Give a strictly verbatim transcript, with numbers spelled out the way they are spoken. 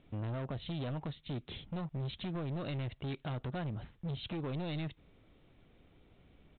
長岡市山越地域の錦鯉の エヌエフティー アートがあります。錦鯉の エヌエフティー